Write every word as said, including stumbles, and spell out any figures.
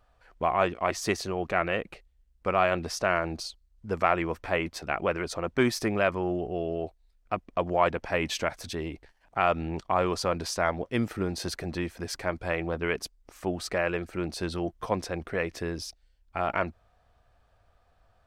well, I, I sit in organic, but I understand the value of paid to that, whether it's on a boosting level or a, a wider paid strategy. Um, I also understand what influencers can do for this campaign, whether it's full-scale influencers or content creators, uh, and